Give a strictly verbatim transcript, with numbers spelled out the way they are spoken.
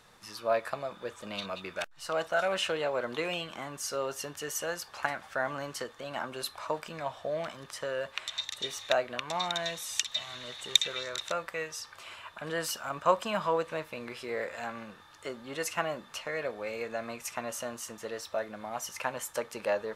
This is why I come up with the name I'll be back. So I thought I would show you what I'm doing, and so since it says plant firmly into the thing, I'm just poking a hole into this sphagnum moss, and if this little out of focus, I'm just I'm poking a hole with my finger here. Um, it, you just kind of tear it away. If that makes kind of sense, since it is sphagnum moss. It's kind of stuck together